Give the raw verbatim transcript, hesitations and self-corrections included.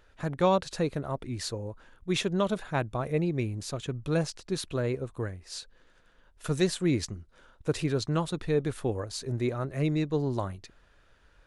Had God taken up Esau, we should not have had by any means such a blessed display of grace. For this reason, that he does not appear before us in the unamiable light,